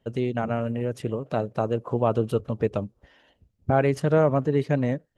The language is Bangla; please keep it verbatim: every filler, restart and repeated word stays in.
দাদি নানা নানিরা ছিল তা তাদের খুব আদর যত্ন পেতাম। আর এছাড়া আমাদের এখানে